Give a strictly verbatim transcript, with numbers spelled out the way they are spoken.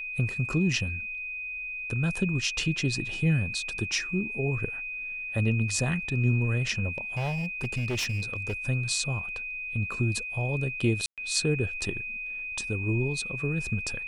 In conclusion, the method which teaches adherence to the true order and an exact enumeration of all the conditions of the thing sought includes all that gives certitude to the rules of arithmetic